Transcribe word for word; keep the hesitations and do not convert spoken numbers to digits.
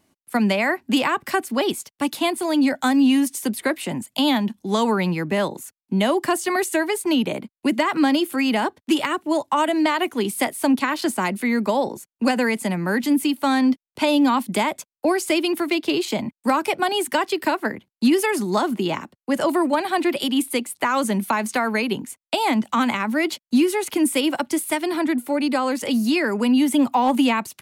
From there, the app cuts waste by canceling your unused subscriptions and lowering your bills. No customer service needed. With that money freed up, the app will automatically set some cash aside for your goals. Whether it's an emergency fund, paying off debt, or saving for vacation, Rocket Money's got you covered. Users love the app, with over one hundred eighty-six thousand five-star ratings. And on average, users can save up to seven hundred forty dollars a year when using all the app's